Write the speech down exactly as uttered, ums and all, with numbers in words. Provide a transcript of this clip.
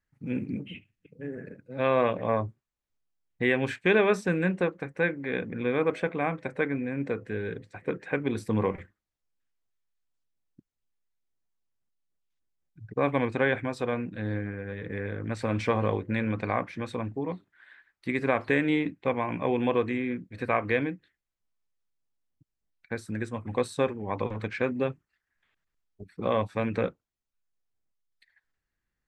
اه اه هي مشكلة، بس إن أنت بتحتاج الرياضة بشكل عام، بتحتاج إن أنت ت- بتحتاج تحب الاستمرار. أنت تعرف لما بتريح مثلا آه، آه، مثلا شهر أو اتنين ما تلعبش مثلا كورة، تيجي تلعب تاني، طبعا أول مرة دي بتتعب جامد، تحس إن جسمك مكسر وعضلاتك شادة. اه فأنت